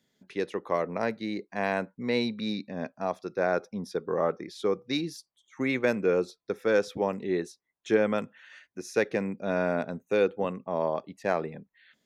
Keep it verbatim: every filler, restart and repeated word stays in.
Pietro Carnaghi, and maybe uh, after that Ince Berardi. So these three vendors, the first one is German, the second uh, and third one are Italian.